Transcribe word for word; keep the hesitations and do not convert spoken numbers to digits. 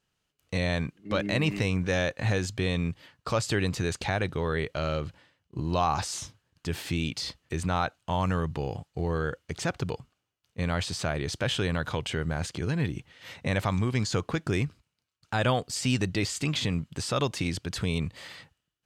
And but mm. anything that has been clustered into this category of loss, defeat, is not honorable or acceptable in our society, especially in our culture of masculinity. And if I'm moving so quickly, I don't see the distinction, the subtleties between